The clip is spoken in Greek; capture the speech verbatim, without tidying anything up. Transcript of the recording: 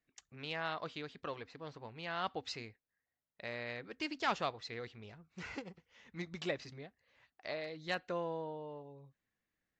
μία, όχι, όχι πρόβλεψη, πώς να το πω, μία άποψη. Ε, τη δικιά σου άποψη, όχι μία. μην, μην κλέψεις μία. Ε, για το...